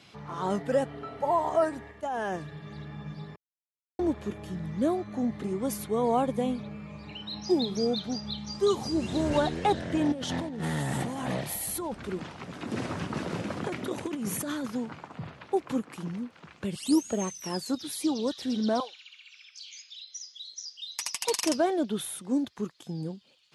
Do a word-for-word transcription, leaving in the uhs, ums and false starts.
Abra a porta! Porque não cumpriu a sua ordem, o lobo derrubou-a apenas com um forte sopro. Aterrorizado, o porquinho partiu para a casa do seu outro irmão. A cabana do segundo porquinho